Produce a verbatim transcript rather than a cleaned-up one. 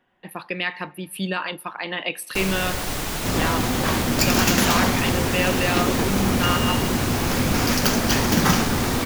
einfach gemerkt habe, wie viele einfach eine extreme, ja, wie soll man das sagen, eine sehr, sehr unnahe